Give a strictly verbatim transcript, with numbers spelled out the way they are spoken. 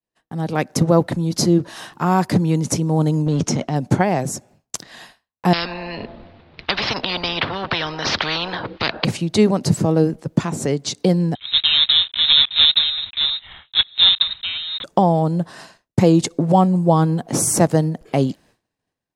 And I'd like to welcome you to our community morning meeting um, prayers. Um, everything you need will be on the screen, but if you do want to follow the passage in on page one one seven eight.